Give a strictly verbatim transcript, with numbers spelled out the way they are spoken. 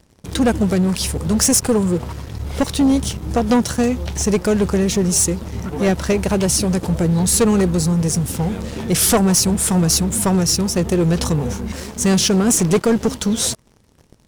Tout l'accompagnement qu'il faut. Donc c'est ce que l'on veut. Porte unique, porte d'entrée, c'est l'école, le collège, le lycée. Et après, gradation d'accompagnement selon les besoins des enfants. Et formation, formation, formation, ça a été le maître mot. C'est un chemin, c'est de l'école pour tous.